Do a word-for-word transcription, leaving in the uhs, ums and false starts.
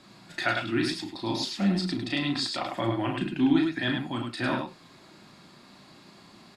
Categories for close friends containing stuff I want to do with them or tell.